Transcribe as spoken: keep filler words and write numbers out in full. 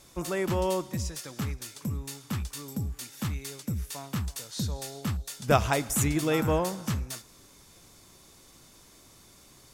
label. This is the way we groove, we groove, we feel the funk, the soul. The Hype Z label.